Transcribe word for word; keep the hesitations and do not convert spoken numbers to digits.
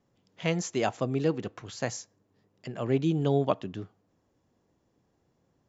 Hence they are familiar with the process and already know what to do.